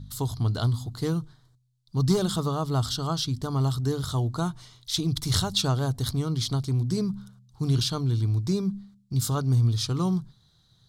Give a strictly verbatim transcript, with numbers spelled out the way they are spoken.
להפוך מדען חוקר, מודיע לחבריו להכשרה שאיתם הלך דרך ארוכה, שעם פתיחת שערי הטכניון לשנת לימודים, הוא נרשם ללימודים, נפרד מהם לשלום,